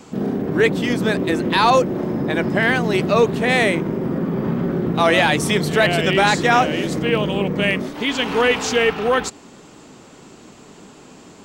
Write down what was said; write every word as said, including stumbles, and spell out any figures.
Rick Huseman is out and apparently okay. Oh yeah, I see him stretching yeah, the back out. Yeah, he's feeling a little pain. He's in great shape, works